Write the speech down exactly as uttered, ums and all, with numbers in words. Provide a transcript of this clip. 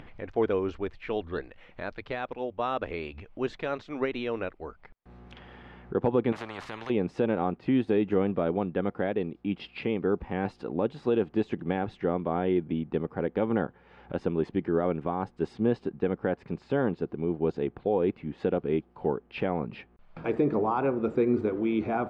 and for those with children. At the Capitol, Bob Haig, Wisconsin Radio Network. Republicans in the Assembly and Senate on Tuesday, joined by one Democrat in each chamber, passed legislative district maps drawn by the Democratic governor. Assembly Speaker Robin Vos dismissed Democrats' concerns that the move was a ploy to set up a court challenge. I think a lot of the things that we have